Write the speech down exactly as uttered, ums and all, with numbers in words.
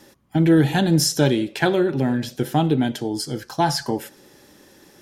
Under Henin's study, Keller learned the fundamentals of classical physics.